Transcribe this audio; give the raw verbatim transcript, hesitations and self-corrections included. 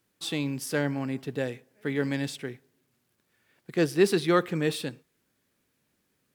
ceremony today for your ministry. Because this is your commission.